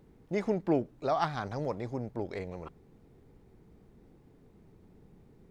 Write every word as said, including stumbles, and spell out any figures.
นี่คุณปลูกแล้วอาหารทั้งหมดนี่คุณปลูกเองเลยหมด